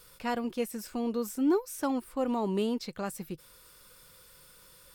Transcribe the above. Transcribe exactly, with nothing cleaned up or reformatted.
que esses fundos não são formalmente classificados